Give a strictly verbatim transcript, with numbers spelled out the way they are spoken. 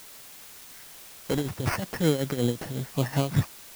It is the sexual ability for health